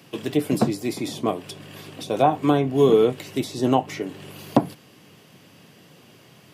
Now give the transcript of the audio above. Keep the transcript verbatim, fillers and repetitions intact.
But the difference is this is smoked. So that may work. This is an option.